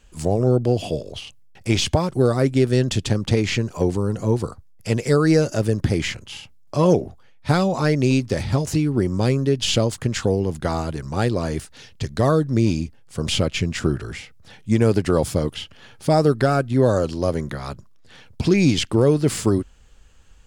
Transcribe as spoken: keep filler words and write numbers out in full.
vulnerable holes, a spot where I give in to temptation over and over, an area of impatience. Oh, how I need the healthy, reminded self-control of God in my life to guard me from such intruders. You know the drill, folks. Father God, you are a loving God. Please grow the fruit